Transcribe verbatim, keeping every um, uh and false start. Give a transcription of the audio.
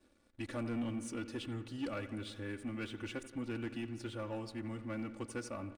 Wie kann denn uns äh, Technologie eigentlich helfen und welche Geschäftsmodelle geben sich heraus, wie muss ich meine Prozesse anpassen?